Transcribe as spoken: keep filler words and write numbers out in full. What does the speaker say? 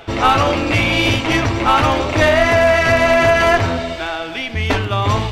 I don't need you, I don't care.